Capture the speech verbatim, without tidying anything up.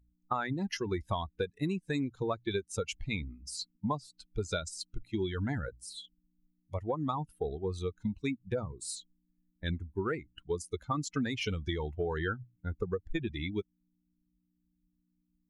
I naturally thought that anything collected at such pains must possess peculiar merits, but one mouthful was a complete dose, and great was the consternation of the old warrior at the rapidity with